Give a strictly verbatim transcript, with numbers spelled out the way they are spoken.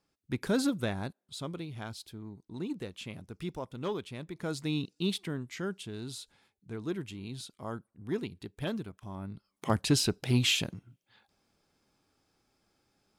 Because of that, somebody has to lead that chant. The people have to know the chant because the Eastern churches, their liturgies, are really dependent upon participation.